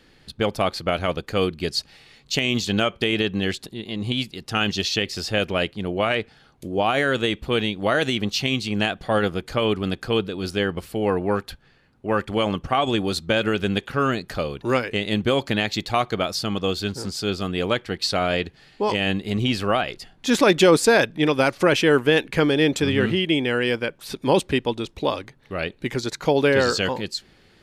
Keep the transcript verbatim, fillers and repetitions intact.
Bill talks about how the code gets changed and updated, and there's and he at times just shakes his head like, you know, why why are they putting why are they even changing that part of the code when the code that was there before worked worked well and probably was better than the current code. Right. And, and Bill can actually talk about some of those instances yeah. on the electric side, well, and, and he's right. Just like Joe said, you know, that fresh air vent coming into mm-hmm. your heating area that most people just plug. Right. Because it's cold air. It's, air, it's